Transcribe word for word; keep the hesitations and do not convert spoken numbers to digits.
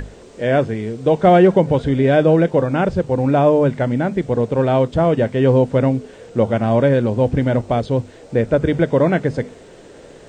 Es así, dos caballos con posibilidad de doble coronarse, por un lado el Caminante y por otro lado Chao, ya que ellos dos fueron los ganadores de los dos primeros pasos de esta triple corona que se